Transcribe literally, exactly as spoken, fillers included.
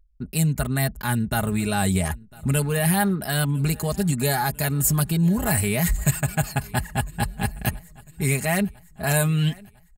internet antar wilayah. Mudah-mudahan um, beli kuota juga akan semakin murah ya. Iya kan? Um,